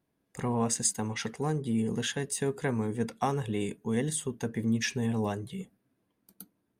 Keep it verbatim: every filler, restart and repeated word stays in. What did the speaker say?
Правова система Шотландії лишається окремою від Англії, Уельсу та Північної Ірландії.